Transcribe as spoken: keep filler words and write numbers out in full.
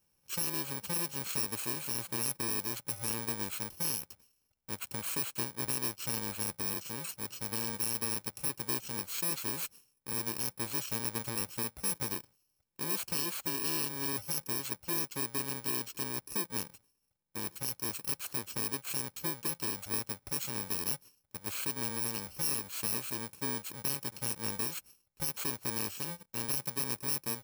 Chinese intelligence services have been operators behind the recent hack. It's consistent with other Chinese operations which have aimed either at the cultivation of sources or the acquisition of intellectual property. In this case, the A N U hackers appear to have been engaged in recruitment. The attackers exfiltrated some two decades worth of personal data that the Sydney Morning Herald says includes bank account numbers, tax information, and academic record